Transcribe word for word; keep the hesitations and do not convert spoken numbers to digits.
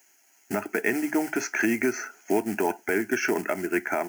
Nach Beendigung des Krieges wurden dort belgische und amerikanische